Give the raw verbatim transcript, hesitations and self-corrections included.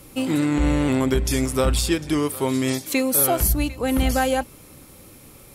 Mm, the things that she do for me. Feel so uh. sweet whenever you're